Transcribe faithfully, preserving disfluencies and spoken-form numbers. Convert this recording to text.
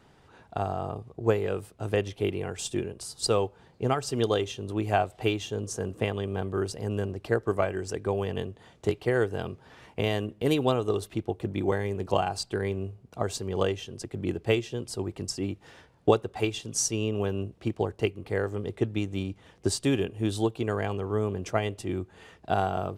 uh, way of, of educating our students. So in our simulations, we have patients and family members and then the care providers that go in and take care of them. And any one of those people could be wearing the glass during our simulations. It could be the patient, so we can see what the patient's seeing when people are taking care of them. It could be the, the student who's looking around the room and trying to uh,